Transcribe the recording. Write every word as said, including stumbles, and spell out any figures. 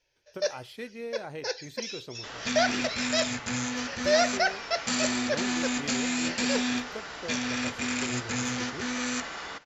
तर असे जे आहेत तिसरी कसम होतं